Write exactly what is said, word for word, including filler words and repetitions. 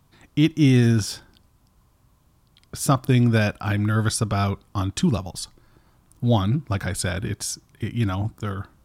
It is something that I'm nervous about on two levels. One, like I said, it's, you know, they're